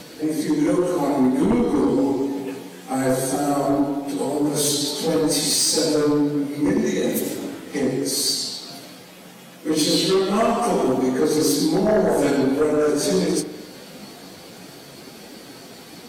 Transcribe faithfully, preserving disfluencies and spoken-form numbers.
If you look on Google, I found almost twenty-seven million hits, which is remarkable because it's more than relativity.